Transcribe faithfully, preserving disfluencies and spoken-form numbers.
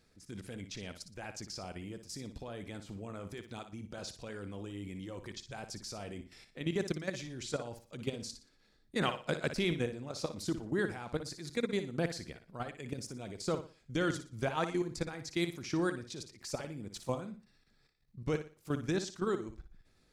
It's the defending champs. That's exciting. You get to see them play against one of, if not the best player in the league, and Jokic. That's exciting. And you get to measure yourself against, you know, a, a team that, unless something super weird happens, is going to be in the mix again, right, against the Nuggets. So there's value in tonight's game for sure, and it's just exciting and it's fun. But for this group,